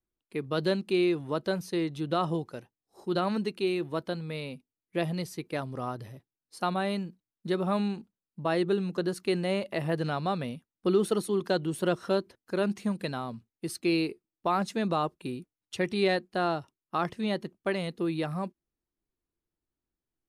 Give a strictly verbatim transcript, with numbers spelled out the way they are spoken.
کہ بدن کے وطن سے جدا ہو کر خداوند کے وطن میں رہنے سے کیا مراد ہے۔ سامعین، جب ہم بائبل مقدس کے نئے عہد نامہ میں پولس رسول کا دوسرا خط کرنتھیوں کے نام اس کے پانچویں باب کی چھٹی آیت تا آٹھویں آیت تک پڑھیں تو یہاں